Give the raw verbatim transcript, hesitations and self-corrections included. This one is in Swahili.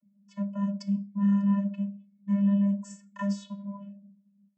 chapati, maharage na relax asubuhi.